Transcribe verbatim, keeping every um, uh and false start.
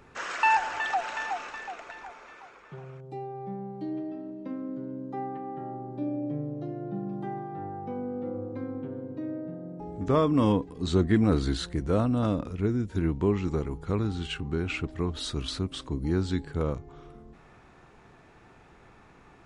Davno za gimnazijski dana reditelju Božidaru Kaleziću beše profesor srpskog jezika